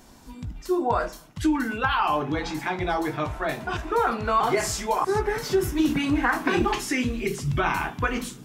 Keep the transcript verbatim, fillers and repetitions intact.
Too what? Too loud when she's hanging out with her friends. No, I'm not. Yes, you are. No, that's just me being happy. I'm not saying it's bad, but it's